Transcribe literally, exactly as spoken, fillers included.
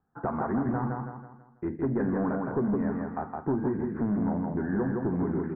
Tamarilla est également la première à poser les fondements de l'entomologie.